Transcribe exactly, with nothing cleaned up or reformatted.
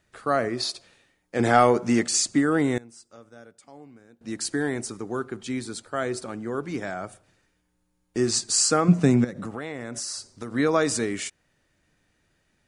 Christ, and how the experience of that atonement, the experience of the work of Jesus Christ on your behalf, is something that grants the realization